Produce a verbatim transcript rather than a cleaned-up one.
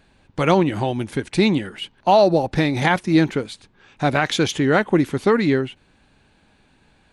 but own your home in fifteen years, all while paying half the interest. Have access to your equity for thirty years.